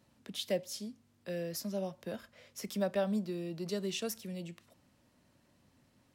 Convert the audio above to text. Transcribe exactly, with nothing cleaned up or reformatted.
petit à petit, euh, sans avoir peur. Ce qui m'a permis de, de dire des choses qui venaient du